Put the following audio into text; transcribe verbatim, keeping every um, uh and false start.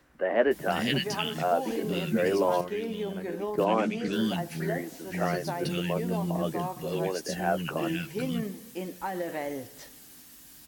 ahead of time, uh, because it was very long, and I had gone through periods of time in the month of August, so I wanted to have content.